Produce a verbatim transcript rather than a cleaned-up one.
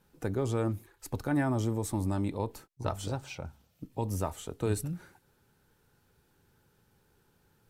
tego, że spotkania na żywo są z nami od zawsze. Od zawsze. Od zawsze. To jest... Mhm.